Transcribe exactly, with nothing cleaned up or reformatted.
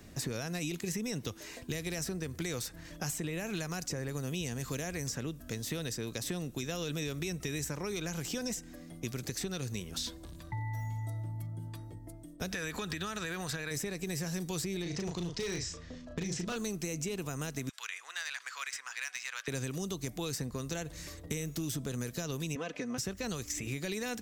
ciudadana y el crecimiento, la creación de empleos, acelerar la marcha de la economía, mejorar en salud, pensiones, educación, cuidado del medio ambiente, desarrollo de las regiones y protección a los niños. Antes de continuar, debemos agradecer a quienes hacen posible que estemos con ustedes, principalmente a Yerba Mate Viporé, una de las mejores y más grandes yerbateras del mundo que puedes encontrar en tu supermercado Mini Market más cercano. Exige calidad,